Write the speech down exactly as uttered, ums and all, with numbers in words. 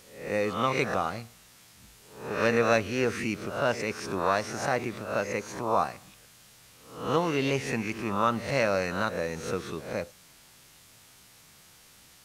is not a guy. Whenever he or she prefers X to Y, society prefers X to Y. No relation between one pair or another in social prep.